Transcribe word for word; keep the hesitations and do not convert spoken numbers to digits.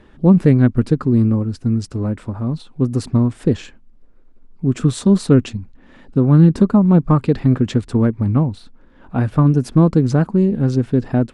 One thing I particularly noticed in this delightful house was the smell of fish, which was so searching that when I took out my pocket handkerchief to wipe my nose, I found it smelled exactly as if it had